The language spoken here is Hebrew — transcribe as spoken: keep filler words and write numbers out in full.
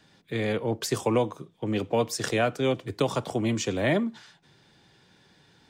או פסיכולוג או מרפאות פסיכיאטריות בתוך התחומים שלהם,